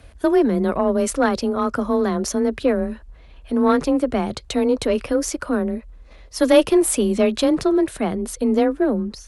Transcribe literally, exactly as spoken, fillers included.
The women are always lighting alcohol lamps on the bureau and wanting the bed turned into a cozy corner so they can see their gentlemen friends in their rooms.